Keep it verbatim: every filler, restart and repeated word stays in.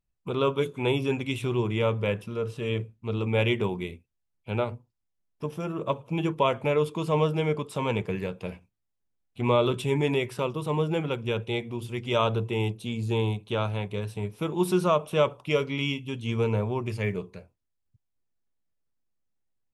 मतलब एक नई जिंदगी शुरू हो रही है, आप बैचलर से मतलब मैरिड हो गए, है ना। तो फिर अपने जो पार्टनर है उसको समझने में कुछ समय निकल जाता है, कि मान लो छह महीने एक साल तो समझने में लग जाते हैं एक दूसरे की आदतें चीजें क्या हैं कैसे हैं। फिर उस हिसाब से आपकी अगली जो जीवन है वो डिसाइड होता है।